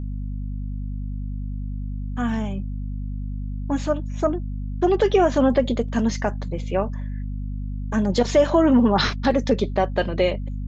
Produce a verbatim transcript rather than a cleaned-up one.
はい。まあ、そ、その、その時はその時で楽しかったですよ。あの、女性ホルモンはある時ってあったので、